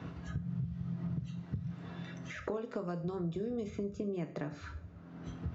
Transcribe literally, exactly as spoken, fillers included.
сколько в одном дюйме сантиметров